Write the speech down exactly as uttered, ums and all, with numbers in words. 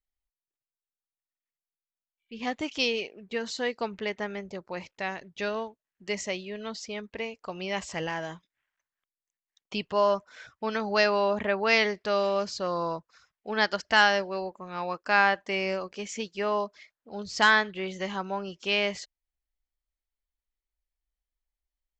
Fíjate que yo soy completamente opuesta. Yo desayuno siempre comida salada, tipo unos huevos revueltos o una tostada de huevo con aguacate o qué sé yo, un sándwich de jamón y queso.